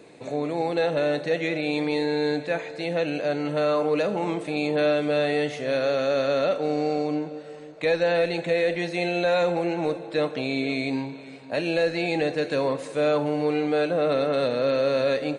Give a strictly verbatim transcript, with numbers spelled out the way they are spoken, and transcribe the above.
يدخلونها تجري من تحتها الأنهار لهم فيها ما يشاءون كذلك يجزي الله المتقين الذين تتوفاهم الملائكة